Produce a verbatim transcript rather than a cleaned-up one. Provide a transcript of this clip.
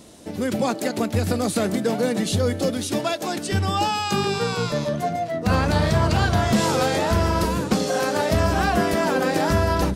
Não importa o que aconteça, a nossa vida é um grande show e todo show vai continuar.